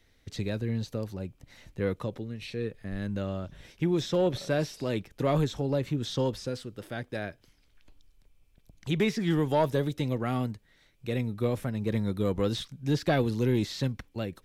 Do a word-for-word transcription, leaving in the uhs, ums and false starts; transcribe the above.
together and stuff, like they're a couple and shit, and uh he was so obsessed, like throughout his whole life he was so obsessed with the fact that he basically revolved everything around getting a girlfriend and getting a girl, bro. This this guy was literally simp like